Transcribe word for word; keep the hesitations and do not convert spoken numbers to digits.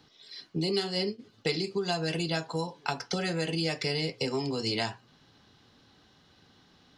Dena den, pelikula berrirako aktore berriak ere egongo dira.